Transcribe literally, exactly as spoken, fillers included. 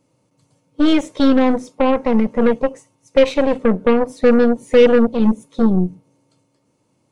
He is keen on sport and athletics, especially football, swimming, sailing and skiing.